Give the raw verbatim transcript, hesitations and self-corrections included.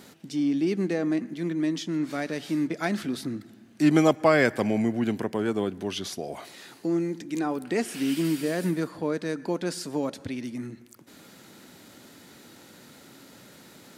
die Leben der jungen Menschen weiterhin beeinflussen. Именно поэтому мы будем проповедовать Божье Слово. Und genau deswegen werden wir heute Gottes Wort predigen.